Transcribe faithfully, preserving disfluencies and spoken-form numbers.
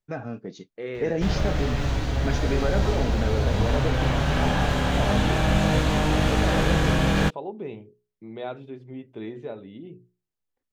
na Ranked. Era insta-win. Mas também não era bronze, né? Não era bronze. Você falou bem. Em meados de dois mil e treze ali,